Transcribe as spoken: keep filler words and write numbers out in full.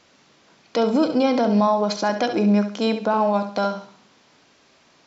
the road near the mall was flooded with milky brown water